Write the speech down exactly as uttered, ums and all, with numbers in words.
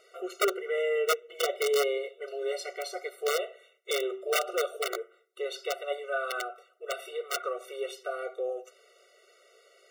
justo el primer día que me mudé a esa casa, que fue el cuatro de julio, que es que hacen ahí una, una macro fiesta con